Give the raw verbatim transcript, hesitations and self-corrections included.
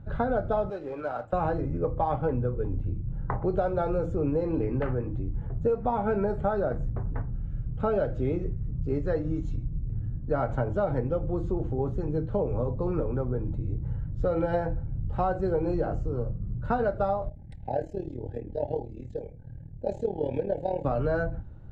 开了刀的人啊，他还有一个疤痕的问题，不单单的是年龄的问题。这个疤痕呢，它要它要结结在一起，呀，产生很多不舒服，甚至痛和功能的问题。所以呢，他这个呢也是开了刀，还是有很多后遗症。但是我们的方法呢，